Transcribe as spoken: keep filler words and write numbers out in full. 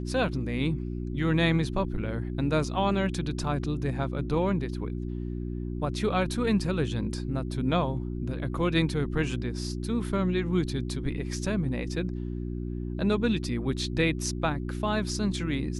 Certainly, your name is popular and does honor to the title they have adorned it with. But you are too intelligent not to know that according to a prejudice too firmly rooted to be exterminated, a nobility which dates back five centuries